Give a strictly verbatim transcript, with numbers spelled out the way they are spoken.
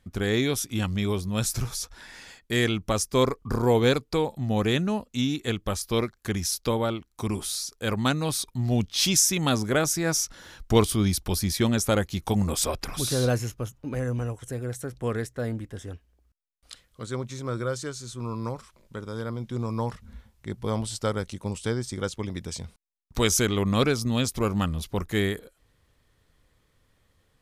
entre ellos y amigos nuestros, el pastor Roberto Moreno y el pastor Cristóbal Cruz. Hermanos, muchísimas gracias por su disposición a estar aquí con nosotros. Muchas gracias, hermano José, gracias por esta invitación. José, muchísimas gracias, es un honor, verdaderamente un honor que podamos estar aquí con ustedes y gracias por la invitación. Pues el honor es nuestro, hermanos, porque